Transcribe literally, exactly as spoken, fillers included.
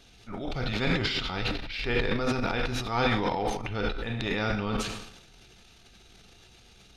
Wenn Opa die Wände streicht, stellt er immer sein altes Radio auf und hört N D R neunzig.